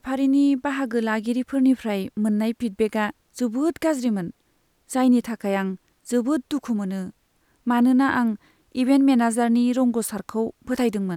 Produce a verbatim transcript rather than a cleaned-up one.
हाबाफारिनि बाहागो लागिरिफोरनिफ्राय मोन्नाय फिडबेकआ जोबोद गाज्रिमोन, जायनि थाखाय आं जोबोद दुखु मोनो, मानोना आं इभेन्ट मेनेजारनि रोंग'सारखौ फोथायदोंमोन।